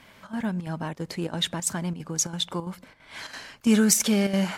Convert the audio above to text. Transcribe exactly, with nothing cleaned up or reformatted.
ها را می آورد و توی آشپزخانه می گذاشت. گفت دیروز که